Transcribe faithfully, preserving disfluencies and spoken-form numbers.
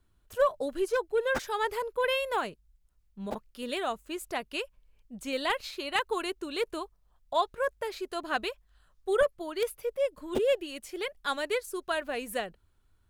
মাত্র অভিযোগগুলোর সমাধান করেই নয়, মক্কেলের অফিসটাকে জেলার সেরা করে তুলে তো অপ্রত্যাশিতভাবে পুরো পরিস্থিতিই ঘুরিয়ে দিয়েছিলেন আমাদের সুপারভাইজার!